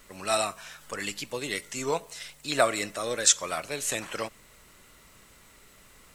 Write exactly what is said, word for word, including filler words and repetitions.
formulada por el equipo directivo y la orientadora escolar del centro,